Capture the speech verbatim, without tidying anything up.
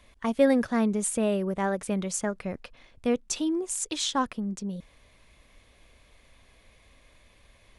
I feel inclined to say with Alexander Selkirk, their tameness is shocking to me.